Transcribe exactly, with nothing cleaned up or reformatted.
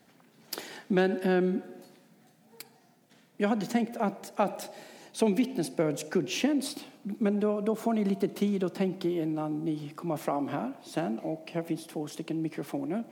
Men um, jag hade tänkt att, att som vittnesbördsgudstjänst, men då, då får ni lite tid att tänka innan ni kommer fram här sen. Och här finns två stycken mikrofoner.